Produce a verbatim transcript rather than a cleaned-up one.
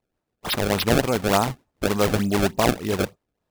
Se les va arreglar per desenvolupar i adaptar